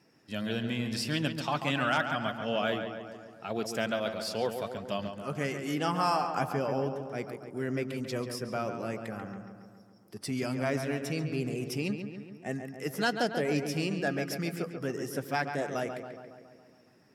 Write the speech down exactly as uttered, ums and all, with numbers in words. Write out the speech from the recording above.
younger than me, and just hearing them talk and interact, I'm like, oh, I I would stand out like a sore fucking thumb. Okay, you know how I feel old? Like, we were making jokes about, like, um, the two young guys on our team being eighteen, and it's not that they're eighteen that makes me feel, but it's the fact that, like,